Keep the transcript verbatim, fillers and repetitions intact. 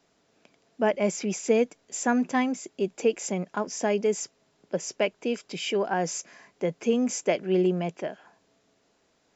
but as we said sometimes it takes an outsider's perspective to show us the things that really matter